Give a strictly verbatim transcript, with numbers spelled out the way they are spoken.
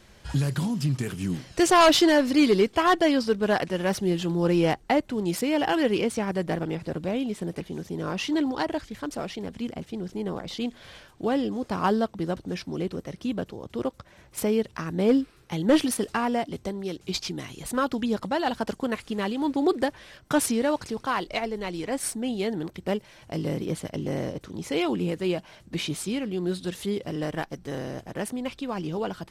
تسعة وعشرين أفريل اللي تعدى يصدر بالرائد الرسمي للجمهورية التونسية الأمر الرئاسي عدد أربعمائة وواحد وأربعين لسنة ألفين واثنين وعشرين المؤرخ في خمسة وعشرين أفريل ألفين واثنين وعشرين والمتعلق بضبط مشمولات وتركيبة وطرق سير أعمال المجلس الأعلى للتنمية الاجتماعية. سمعتوا به قبل على خاطر كنا حكينا عليه منذ مدة قصيرة وقت يوقع الإعلان عليه رسميا من قبل الرئاسة التونسية، ولهذا باش يصير اليوم يصدر في الرائد الرسمي نحكيه عليه هو على خاطر